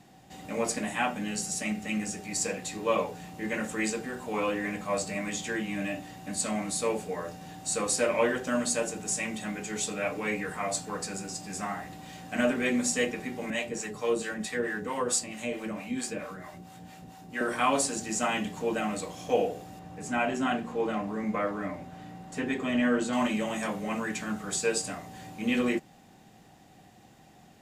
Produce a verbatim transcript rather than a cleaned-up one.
And what's going to happen is the same thing as if you set it too low. You're going to freeze up your coil, you're going to cause damage to your unit, and so on and so forth. So set all your thermostats at the same temperature so that way your house works as it's designed. Another big mistake that people make is they close their interior doors saying, hey, we don't use that room. Your house is designed to cool down as a whole. It's not designed to cool down room by room. Typically in Arizona, you only have one return per system. You need to leave